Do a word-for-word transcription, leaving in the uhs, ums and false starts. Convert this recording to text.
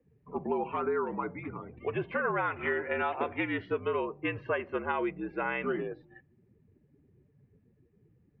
I'll blow a hot air on my behind. Well, just turn around here, and I'll, I'll give you some little insights on how we designed Great. this.